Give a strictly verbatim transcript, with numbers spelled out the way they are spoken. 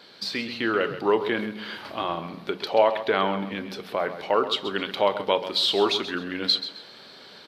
See here, I've broken um, the talk down into five parts. We're going to talk about the source of your municipal